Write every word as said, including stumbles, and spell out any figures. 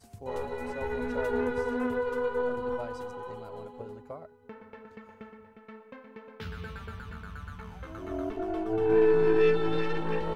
for cell phone chargers, other devices that they might want to put in the car.